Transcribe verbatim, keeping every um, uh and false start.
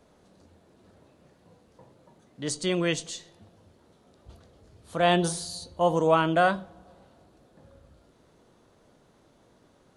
distinguished friends of Rwanda,